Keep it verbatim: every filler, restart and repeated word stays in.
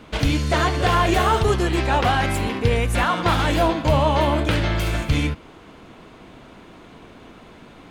И тогда я буду ликовать и петь о моем Боге.